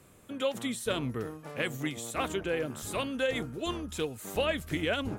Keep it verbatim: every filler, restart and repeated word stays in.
of December, every Saturday and Sunday, one till five p m